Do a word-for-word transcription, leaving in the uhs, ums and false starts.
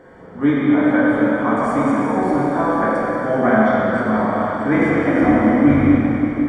Really perfect for the party season, but also perfect for ranching as well. So this depends on really